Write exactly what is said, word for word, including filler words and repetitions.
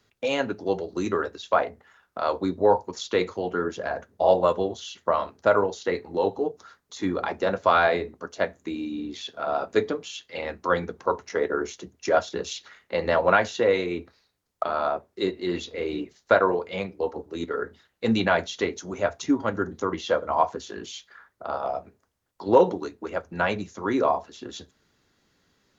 and the global leader in this fight. Uh, we work with stakeholders at all levels, from federal, state, and local, to identify and protect these uh, victims and bring the perpetrators to justice. And now when I say uh, it is a federal and global leader, in the United States, we have two hundred thirty-seven offices. Um, globally, we have ninety-three offices.